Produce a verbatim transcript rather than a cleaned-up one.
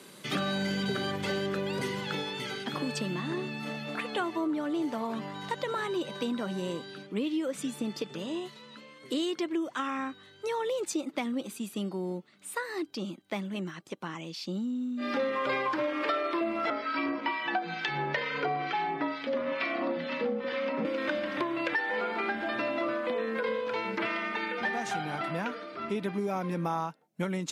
အခုချိန်မှာခရစ်တော်ကိုမျှော်လင့်သောတတ္တမနေ့အသင်းတော်ရဲ့ရေဒီယိုအစီအစဉ်ဖြစ်တဲ့ အေး ဒဘလျူ အာ မျှော်လင့်ခြင်းအသံလွှင့်အစီအစဉ်ကိုစတင်အသံလွှင့်မှာဖြစ်ပါတယ်ရှင်။အေး ဒဘလျူ အာ မြန်မာမျှော်လင့်